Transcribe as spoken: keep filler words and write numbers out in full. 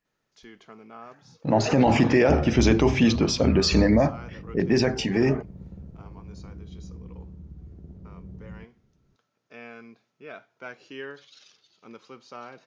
L'ancien amphithéâtre qui faisait office de salle de cinéma est désactivé. And yeah, back here on the flip side,